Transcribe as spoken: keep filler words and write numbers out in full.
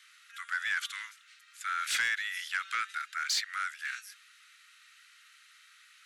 Το παιδί αυτό θα φέρει για πάντα τα σημάδια.